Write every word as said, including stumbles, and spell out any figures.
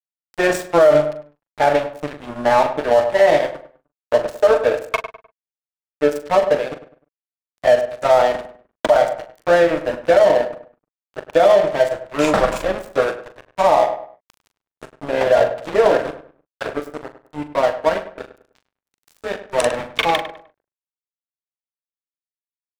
this from having to be mounted or hanged from a surface, this company has designed plastic trays and domes. The dome has a glue-on insert at the top. It's made ideally so this little P five light fit right on top.